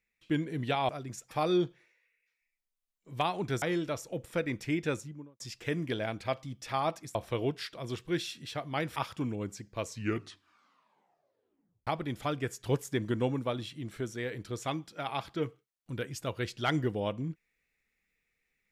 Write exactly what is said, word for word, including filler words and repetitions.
Ich bin im Jahr allerdings Fall war unter Seil, das Opfer den Täter siebenundneunzig kennengelernt hat. Die Tat ist auch verrutscht, also sprich, ich habe mein achtundneunzig passiert. Ich habe den Fall jetzt trotzdem genommen, weil ich ihn für sehr interessant erachte und er ist auch recht lang geworden.